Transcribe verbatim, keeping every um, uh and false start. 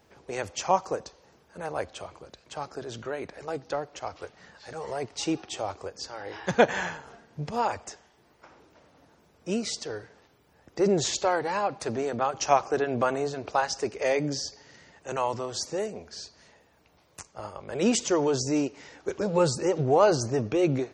We have chocolate, and I like chocolate. Chocolate is great. I like dark chocolate. I don't like cheap chocolate, sorry. But Easter didn't start out to be about chocolate and bunnies and plastic eggs and all those things. Um, and Easter was the it was it was the big